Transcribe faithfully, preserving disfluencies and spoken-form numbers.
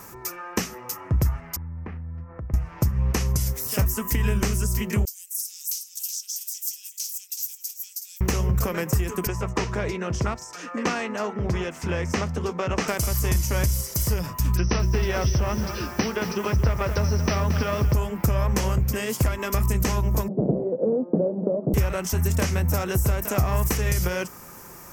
Ich hab so viele Losers wie du. Kommentiert, du bist auf Kokain und Schnaps. In meinen Augen weird Flex, mach darüber doch einfach zehn Tracks. Das hast du ja schon, Bruder, du weißt aber, das ist Soundcloud Punkt com und nicht keiner macht den Drogenpunkt. Ja, dann stellt sich dein mentales Seite auf, Sebet.